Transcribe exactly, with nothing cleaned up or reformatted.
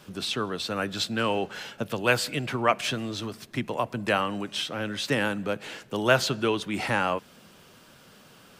the service, and I just know that the less interruptions with people up and down, which I understand, but the less of those we have,